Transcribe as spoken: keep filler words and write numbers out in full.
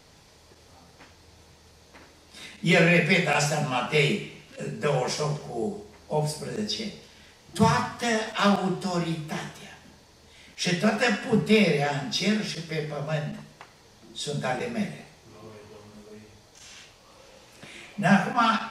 El repetă asta în Matei douăzeci și opt cu optsprezece. Toată autoritatea și toată puterea în cer și pe pământ sunt ale mele. Dar acum